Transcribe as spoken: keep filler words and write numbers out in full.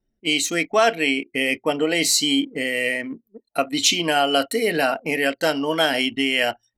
I suoi quadri, eh, quando lei si eh, avvicina alla tela, in realtà non ha idea